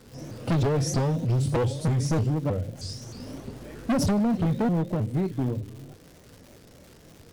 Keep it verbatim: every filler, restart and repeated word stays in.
que já estão dispostos em servir grátis. Nesse momento, então, eu convido